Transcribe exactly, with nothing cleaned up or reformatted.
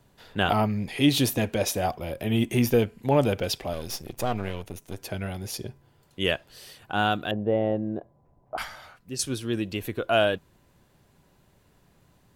No. Um, he's just their best outlet, and he, he's their one of their best players. It's unreal, the, the turnaround this year. Yeah. Um, and then uh, this was really difficult. Uh,